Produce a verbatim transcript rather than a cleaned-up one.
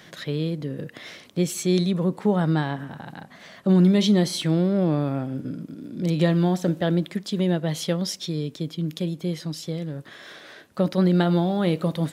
de laisser libre cours à, ma, à mon imagination. Euh, mais également, ça me permet de cultiver ma patience, qui est, qui est une qualité essentielle quand on est maman et quand on